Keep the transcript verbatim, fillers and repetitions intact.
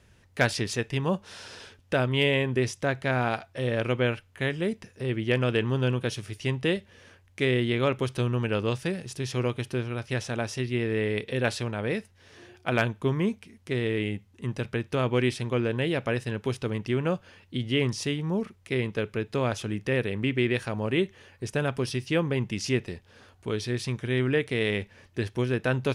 casi el séptimo. También destaca eh, Robert Carlyle, eh, villano del Mundo Nunca es Suficiente, que llegó al puesto número doce. Estoy seguro que esto es gracias a la serie de Érase una vez. Alan Cumming, que interpretó a Boris en GoldenEye, aparece en el puesto veintiuno, y Jane Seymour, que interpretó a Solitaire en Vive y deja morir, está en la posición veintisiete. Pues es increíble que después de tantos